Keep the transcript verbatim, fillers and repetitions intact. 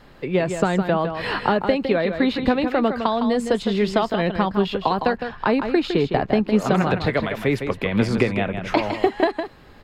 Yes, yes, Seinfeld. Seinfeld. Uh, thank, uh, thank you. I appreciate, coming, coming from a columnist such as yourself and an accomplished, accomplished author, author, I appreciate that. Thank you so much. I'm going to have to pick up my Facebook game. This is getting out of control.